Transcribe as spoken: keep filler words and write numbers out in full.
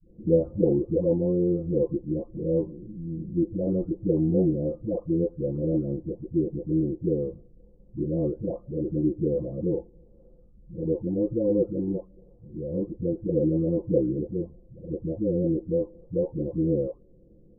Ja, då har man ju hört att Vitland har inte slått många snack i veckan med annan kapacitet som nu kör i all snack eller som vi kör här då. Och då kan man säga att man, jag har inte tänkt på det när man har plöjer så att man får en av slakarna som gör.